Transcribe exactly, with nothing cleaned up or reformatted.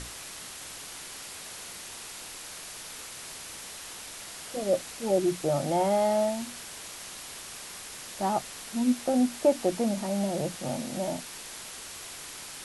そう、そうですよね。いや、本当にチケット手に入らないですもんね。